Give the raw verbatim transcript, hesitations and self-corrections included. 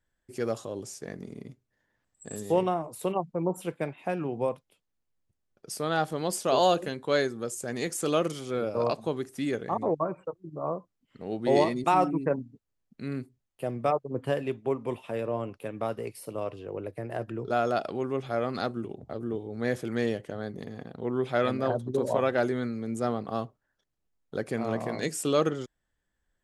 كده خالص يعني. يعني صنع صنع في مصر كان حلو برضه. صنع في مصر اه كان كويس، بس يعني اكس لارج اللي هو اقوى بكتير اه يعني. هو عايز- اه وبي هو يعني بعده في. كان مم. كان بعده متهيألي بلبل حيران، كان بعد اكس لارج ولا كان قبله؟ لا لا، بلبل حيران قبله قبله مية في المية كمان يعني. بلبل حيران كان ده كنت قبله اه. بتفرج عليه من من زمن اه. لكن لكن اه اكس لارج